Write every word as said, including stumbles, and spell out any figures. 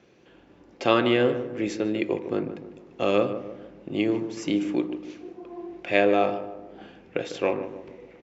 Tanya recently opened a new Seafood Paella restaurant.